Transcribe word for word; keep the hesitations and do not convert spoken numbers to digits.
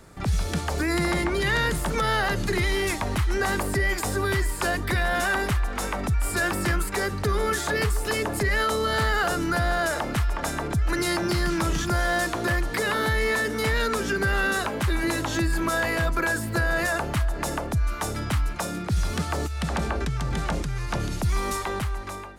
Ты не смотри на всех свысока, совсем с катушек слетела она. Мне не нужна такая, не нужна, ведь жизнь моя простая.